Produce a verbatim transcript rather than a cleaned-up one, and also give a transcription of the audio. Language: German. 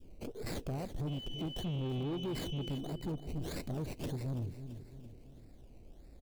Stab hängt etymologisch mit dem Adjektiv steif zusammen.